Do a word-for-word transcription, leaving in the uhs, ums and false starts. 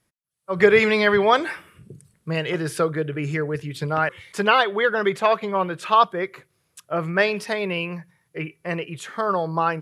Well, good evening, everyone. Man, it is so good to be here with you tonight. Tonight, we're going to be talking on the topic of maintaining a, an eternal mindset.